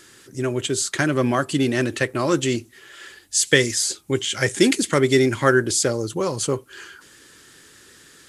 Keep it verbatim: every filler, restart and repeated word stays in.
you know, which is kind of a marketing and a technology space, which I think is probably getting harder to sell as well. So